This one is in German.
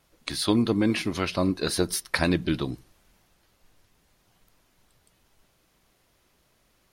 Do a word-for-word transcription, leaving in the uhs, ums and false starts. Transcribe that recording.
Gesunder Menschenverstand ersetzt keine Bildung.